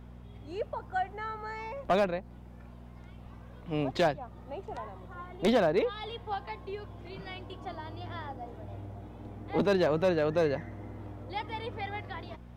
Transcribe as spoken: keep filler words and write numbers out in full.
ये पकड़ना मैं पकड़ रहे हम्म चल नहीं चलाना मुझे नहीं चला रही खाली पॉकेट ड्यूक तीन सौ नब्बे चलाने आ गई उतर जा उतर जा उतर जा ले तेरी फेवरेट गाड़ी